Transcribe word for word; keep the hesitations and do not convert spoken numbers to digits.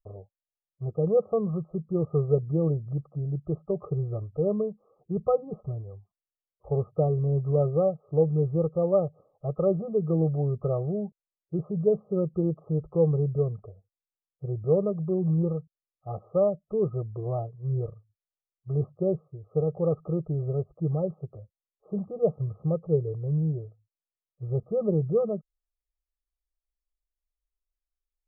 Наконец он зацепился за белый гибкий лепесток хризантемы и повис на нем. Хрустальные глаза, словно зеркала, отразили голубую траву и сидящего перед цветком ребенка. Ребенок был мир, оса тоже была мир. Блестящие, широко раскрытые зрачки мальчика с интересом смотрели на нее. Затем ребенок